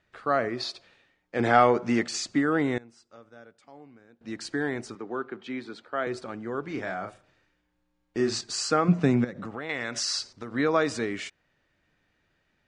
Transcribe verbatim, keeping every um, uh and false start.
Christ, and how the experience of that atonement, the experience of the work of Jesus Christ on your behalf, is something that grants the realization